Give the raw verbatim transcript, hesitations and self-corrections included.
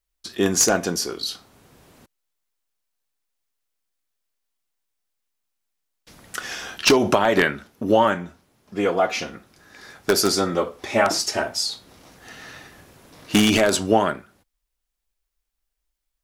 in sentences. Joe Biden won the election. This is in the past tense. He has won.